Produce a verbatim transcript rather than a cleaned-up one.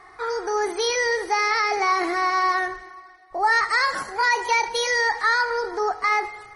زلزالها وأخرجت الأرض